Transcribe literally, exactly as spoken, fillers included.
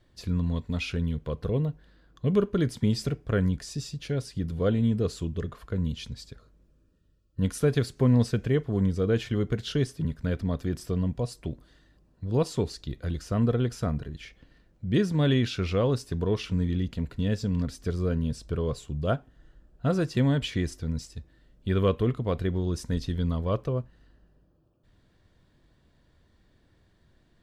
отношению патрона, оберполицмейстер проникся сейчас едва ли не до судорог в конечностях. Не кстати вспомнился Трепову незадачливый предшественник на этом ответственном посту, Власовский Александр Александрович, без малейшей жалости брошенный великим князем на растерзание сперва суда, а затем и общественности, едва только потребовалось найти виноватого,